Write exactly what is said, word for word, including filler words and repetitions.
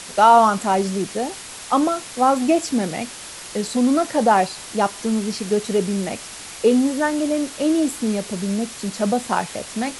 daha avantajlıydı. Ama vazgeçmemek, sonuna kadar yaptığınız işi götürebilmek, elinizden gelenin en iyisini yapabilmek için çaba sarf etmek